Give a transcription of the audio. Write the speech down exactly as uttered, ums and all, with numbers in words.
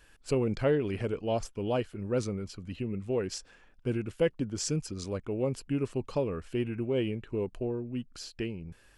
So entirely had it lost the life and resonance of the human voice that it affected the senses like a once beautiful color faded away into a poor, weak stain.